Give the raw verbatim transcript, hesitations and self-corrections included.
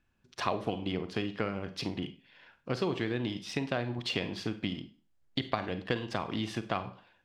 嘲讽你有这一个经历，而是我觉得你现在目前是比一般人更早意识到